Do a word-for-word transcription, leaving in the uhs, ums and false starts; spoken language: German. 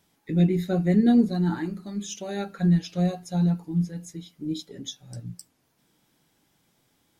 Über die Verwendung seiner Einkommenssteuer kann der Steuerzahler grundsätzlich nicht entscheiden.